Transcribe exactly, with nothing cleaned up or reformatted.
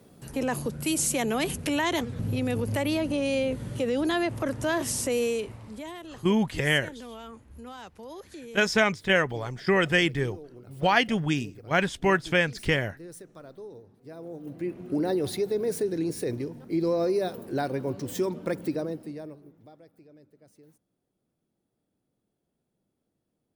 Que la justicia no es clara y me gustaría que, que de una vez por todas se... Ya la Who cares? No, no apoye. That sounds terrible. I'm sure they do. Why do we? Why do sports fans care? Debe ser para todos. Ya vamos a cumplir un año, siete meses del incendio y todavía la reconstrucción prácticamente ya no va prácticamente casi en...